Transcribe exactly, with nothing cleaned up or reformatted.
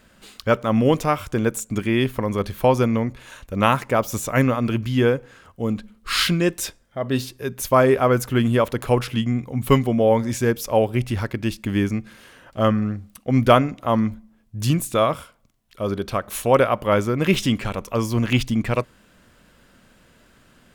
Wir hatten am Montag den letzten Dreh von unserer T V-Sendung. Danach gab es das ein oder andere Bier und Schnitt habe ich zwei Arbeitskollegen hier auf der Couch liegen, um fünf Uhr morgens, ich selbst auch, richtig hackedicht gewesen, ähm, um dann am Dienstag, also der Tag vor der Abreise, einen richtigen Kater, also so einen richtigen Kater